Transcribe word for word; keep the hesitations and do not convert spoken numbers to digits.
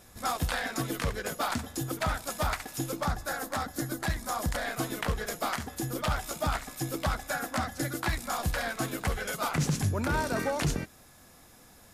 Mouse stand on your boogity box. The box, the box, the box that rocks. Take the big mouse stand on your boogity box. The box, the box, the box that rocks. Take the big mouse stand on your boogity box. One night I walked